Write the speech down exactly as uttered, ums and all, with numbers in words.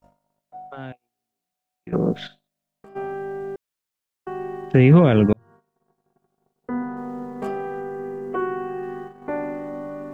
Ay, Dios. ¿Te dijo algo?